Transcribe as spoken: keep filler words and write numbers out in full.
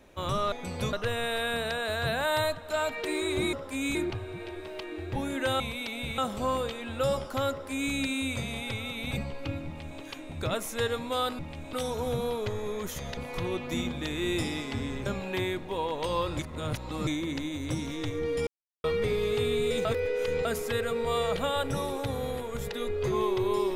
হইল খাকি কাছের মানুষ খোদিলে এমনি বল আমি কাছের মানুষ দুঃখ